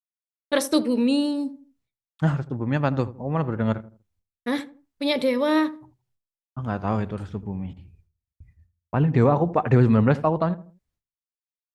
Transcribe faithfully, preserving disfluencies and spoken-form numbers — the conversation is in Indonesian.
Restu Bumi. Nah, Restu Bumi apa tuh? Aku malah baru denger. Hah? Punya Dewa. Ah, nggak tahu itu Restu Bumi. Paling Dewa aku Pak Dewa sembilan belas Pak aku tahu.